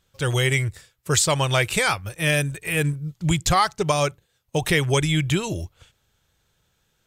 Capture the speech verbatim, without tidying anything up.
They're waiting for someone like him. And and we talked about, okay, what do you do?